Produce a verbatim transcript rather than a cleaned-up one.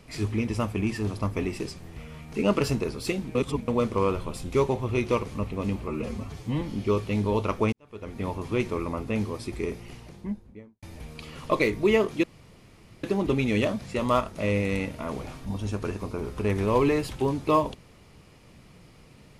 Si sus clientes están felices o están felices, tengan presente eso, ¿sí? Yo soy un buen proveedor de hosting. Yo con HostGator no tengo ningún problema. ¿Mm? Yo tengo otra cuenta, pero también tengo HostGator, lo mantengo, así que... ¿Mm? Bien. Ok, voy a... Yo tengo un dominio ya, se llama... Eh, ah, bueno, no sé si aparece con w w w punto